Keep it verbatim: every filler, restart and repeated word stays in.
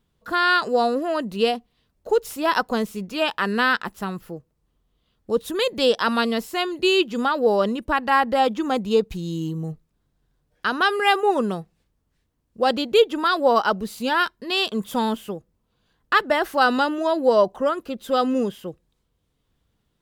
kaa wɔn ho deɛ ko tia akwansideɛ anaa atamfo. Wɔtumi de amanyɔsɛm di dwuma wɔ nnipa daadaa dwumadie pii mu. Amammerɛ mu no, wɔde di dwuma wɔ abusua ne ntɔn so, abɛɛfo amammuo wɔ kuro nketewa mu so.